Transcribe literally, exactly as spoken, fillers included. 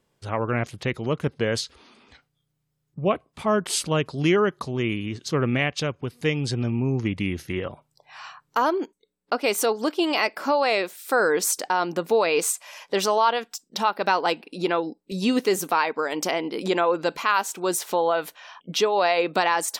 how we're going to have to take a look at this. What parts, like lyrically, sort of match up with things in the movie, do you feel? Um. Okay, so looking at Koei first, um, the voice, there's a lot of t- talk about, like, you know, youth is vibrant and, you know, the past was full of joy, but as